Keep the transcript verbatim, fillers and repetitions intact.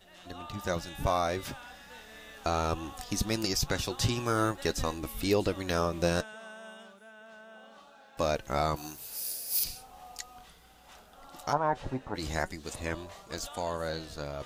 in two thousand five. Um, he's mainly a special teamer, gets on the field every now and then, but um, I'm actually pretty happy with him as far as uh,